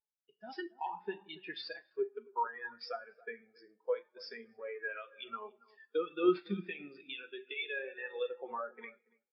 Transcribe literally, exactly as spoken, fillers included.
it doesn't often intersect with the brand side of things in quite the same way that, you know, th- those two things, you know, the data and analytical marketing,